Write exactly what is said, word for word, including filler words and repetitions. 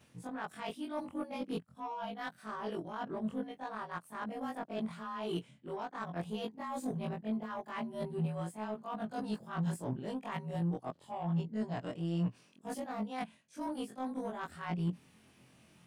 สำหรับใครที่ลงทุนในบิตคอยน์นะคะหรือว่าลงทุนในตลาดหลักทรัพย์ไม่ว่าจะเป็นไทยหรือว่าต่างประเทศดาวศุกร์เนี่ยมันเป็นดาวการเงิน Universal ก็มันก็มีความผสมเรื่องการเงินบวกกับทองนิดนึงอ่ะตัวเองเพราะฉะนั้นเนี่ยช่วงนี้จะต้องดูราคาดี